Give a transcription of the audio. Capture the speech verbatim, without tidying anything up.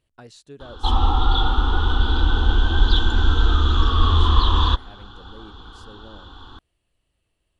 I stood outside having delayed me so long.